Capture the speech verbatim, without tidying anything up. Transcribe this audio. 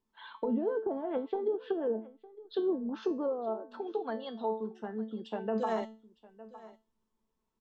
我觉得可能人生就是就是无数个冲动的念头组成组成的吧。对，组成的吧。